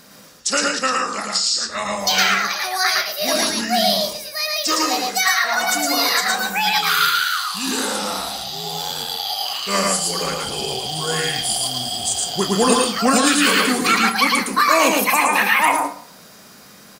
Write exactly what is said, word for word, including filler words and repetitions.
Take care of that shit now. I want to do it, please. Do it. I'll do it. Yeah. That's what I call brains. Wait, what are these guys doing? Oh, ow, ow.